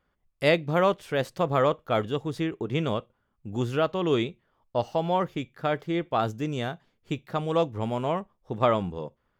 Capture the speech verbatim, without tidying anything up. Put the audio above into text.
এক ভাৰত শ্ৰেষ্ঠ ভাৰত কাৰ্যসূচীৰ অধীনত গুজৰাটলৈ অসমৰ শিক্ষাৰ্থীৰ পাঁচদিনীয়া শিক্ষামূলক ভ্ৰমণৰ শুভাৰম্ভ